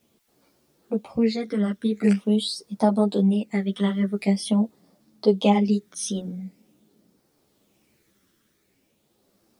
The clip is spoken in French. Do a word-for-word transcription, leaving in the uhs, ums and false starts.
Le projet de la Bible russe est abandonné avec la révocation de Galitzine.